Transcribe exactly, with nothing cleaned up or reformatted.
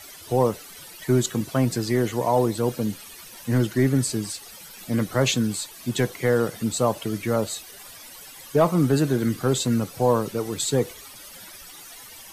poor, to whose complaints his ears were always open, and whose grievances and impressions he took care himself to redress. He often visited in person the poor that were sick,